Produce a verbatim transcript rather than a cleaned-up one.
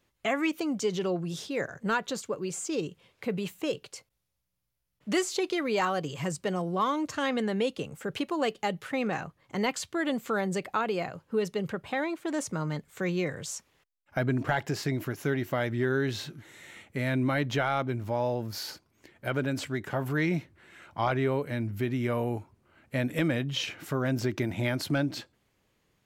Everything digital we hear, not just what we see, could be faked. This shaky reality has been a long time in the making for people like Ed Primo, an expert in forensic audio who has been preparing for this moment for years. I've been practicing for thirty-five years, and my job involves evidence recovery, audio and video and image forensic enhancement.